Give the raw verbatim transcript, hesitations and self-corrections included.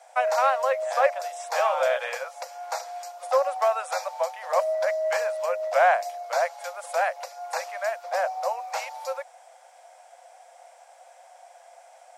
Hot like Cypress still, that is. Stoner's brothers in the funky roughneck biz, but back, back to the sack. Taking that nap, no need for the...